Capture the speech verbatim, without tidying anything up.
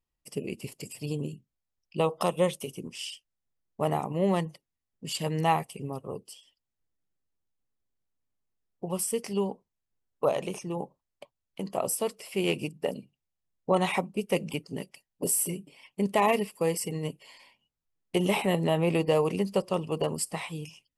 بتبقي تفتكريني لو قررتي تمشي، وأنا عموما مش همنعك المرة دي. وبصيت له وقالت له انت أثرت فيا جدا وأنا حبيتك جدا، بس انت عارف كويس ان اللي احنا بنعمله ده واللي انت طالبه ده مستحيل.